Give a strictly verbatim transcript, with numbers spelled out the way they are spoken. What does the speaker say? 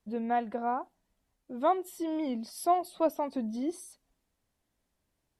de Malgras, vingt-six mille cent soixante-dix